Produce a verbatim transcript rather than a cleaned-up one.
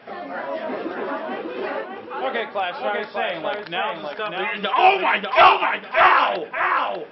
Okay, class. Okay, saying like now. Like, now. Oh my! Oh my! Ow! Ow!